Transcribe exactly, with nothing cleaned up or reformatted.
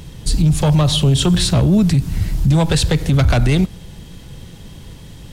informações sobre saúde de uma perspectiva acadêmica.